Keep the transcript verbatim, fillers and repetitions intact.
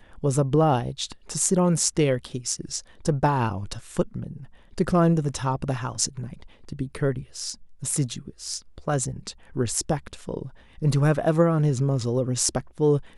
was obliged to sit on staircases, to bow to footmen, to climb to the top of the house at night, to be courteous, assiduous, pleasant, respectful, and to have ever on his muzzle a respectful